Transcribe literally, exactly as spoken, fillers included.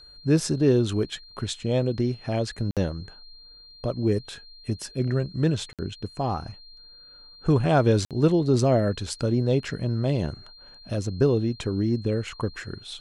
This it is which Christianity has condemned, but which its ignorant ministers defy, who have as little desire to study nature and man as ability to read their scriptures.